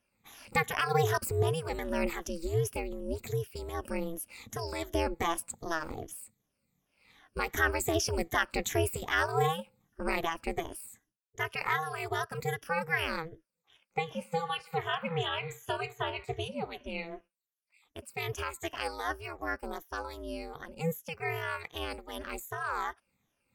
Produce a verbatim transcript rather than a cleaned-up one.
Doctor Alloway helps many women learn how to use their uniquely female brains to live their best lives. My conversation with Doctor Tracy Alloway right after this. Doctor Alloway, welcome to the program. Thank you so much for having me. I'm so excited to be here with you. It's fantastic. I love your work. I love following you on Instagram. And when I saw